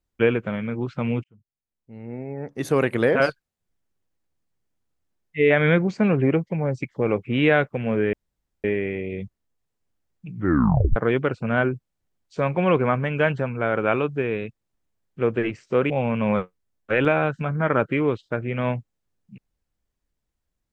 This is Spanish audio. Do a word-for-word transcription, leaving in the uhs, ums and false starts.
Lele también me gusta mucho. Mm, ¿y sobre qué ¿Sabes? lees? Eh, a mí me gustan los libros como de psicología, como de, de desarrollo personal. Son como lo que más me enganchan. La verdad, los de los de historia o novelas más narrativos, casi no.